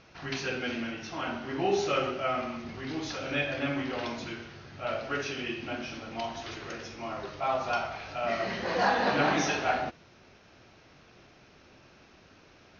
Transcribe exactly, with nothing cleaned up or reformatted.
we've said many, many times. We've also, um, we've also, and then, and then we go on to, uh, Richard Lee mentioned that Marx was a great admirer of Balzac, um, and then we sit back.